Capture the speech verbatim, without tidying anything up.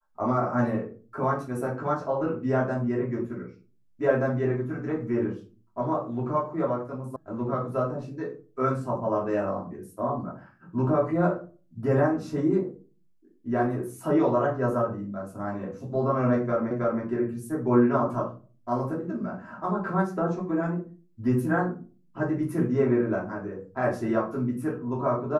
Ama hani Kıvanç mesela Kıvanç alır bir yerden bir yere götürür. Bir yerden bir yere götürür direkt verir. Ama Lukaku'ya baktığımız zaman yani Lukaku zaten şimdi ön safhalarda yer alan birisi, tamam mı? Lukaku'ya gelen şeyi yani sayı olarak yazar diyeyim ben sana. Hani futboldan örnek vermek vermek gerekirse golünü atar. Anlatabildim mi? Ama Kıvanç daha çok böyle hani getiren, hadi bitir diye verilen, hadi her şeyi yaptın bitir. Lukaku da